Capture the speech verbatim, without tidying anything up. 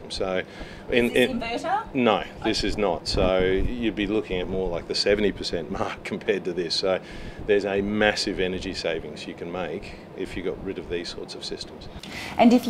So, in, is this in, inverter? No, this is not. So you'd be looking at more like the seventy percent mark compared to this. So there's a massive energy savings you can make if you got rid of these sorts of systems. And if